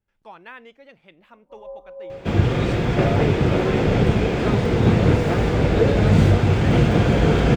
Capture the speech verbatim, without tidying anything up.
ก่อนหน้านี้ก็ยังเห็นทำตัวปกติ